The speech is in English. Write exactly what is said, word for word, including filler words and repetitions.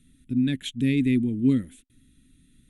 The next day they were worth